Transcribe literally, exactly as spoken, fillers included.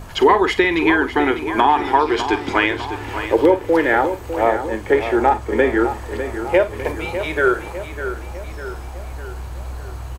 So while we're standing here in front of non-harvested plants, I will point out, uh, in case you're not familiar, hemp can be either